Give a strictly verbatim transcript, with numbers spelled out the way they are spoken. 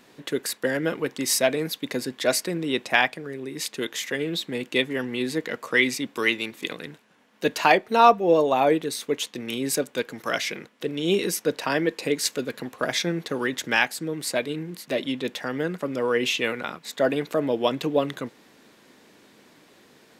To experiment with these settings because adjusting the attack and release to extremes may give your music a crazy breathing feeling. The type knob will allow you to switch the knees of the compression. The knee is the time it takes for the compression to reach maximum settings that you determine from the ratio knob, starting from a one to one compression.